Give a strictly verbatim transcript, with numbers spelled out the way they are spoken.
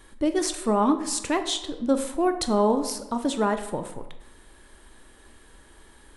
Biggest Frog stretched the four toes of his right forefoot.